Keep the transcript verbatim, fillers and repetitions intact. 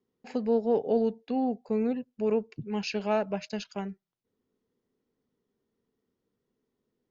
Футболго олуттуу көңүл буруп, машыга башташкан.